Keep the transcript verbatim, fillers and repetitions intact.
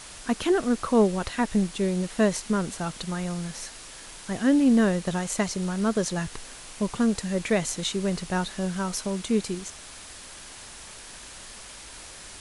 I cannot recall what happened during the first months after my illness. I only know that I sat in my mother's lap or clung to her dress as she went about her household duties.